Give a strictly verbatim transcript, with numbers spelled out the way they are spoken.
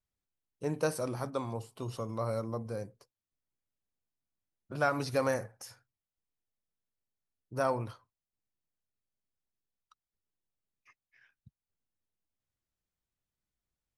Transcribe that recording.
انت اسأل لحد ما توصل لها، يلا ابدأ انت. لا مش جماد. دولة.